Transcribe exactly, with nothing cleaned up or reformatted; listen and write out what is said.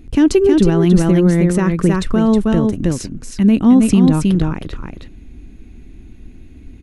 Counting the dwellings, there were exactly twelve buildings, and they all seemed occupied.